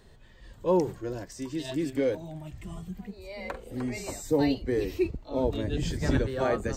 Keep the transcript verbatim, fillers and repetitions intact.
Oh, relax. See, he's yeah, he's good. Oh my god, look at oh, yeah, he's so big. Oh man, you should see the fight. Awesome. That's